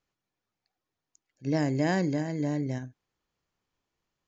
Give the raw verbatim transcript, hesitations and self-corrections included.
Ля-ля-ля-ля-ля.